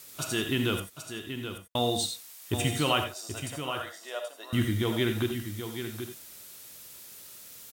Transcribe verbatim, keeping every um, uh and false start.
in the in the falls. If you feel like if you feel like you could go get a good you could go get a good